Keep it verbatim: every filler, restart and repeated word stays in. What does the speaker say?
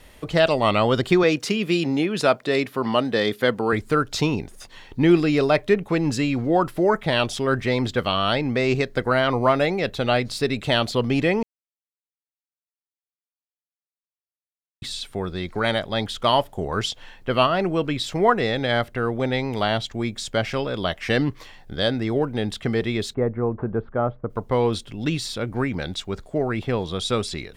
Catalano with a Q A T V news update for Monday, February thirteenth. Newly elected Quincy Ward four Councillor James Devine may hit the ground running at tonight's City Council meeting for the Granite Links Golf Course. Devine will be sworn in after winning last week's special election. Then the Ordinance Committee is scheduled to discuss the proposed lease agreements with Quarry Hills Associates.